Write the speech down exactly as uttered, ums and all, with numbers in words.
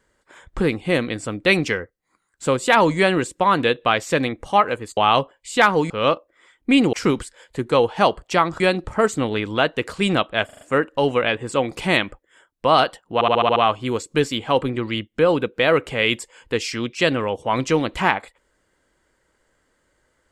putting him in some danger. So Xiahou Yuan responded by sending part of his while Xiahou He, meanwhile troops to go help. Zhang Yuan personally led the cleanup effort over at his own camp. But while he was busy helping to rebuild the barricades, the Shu general Huang Zhong attacked.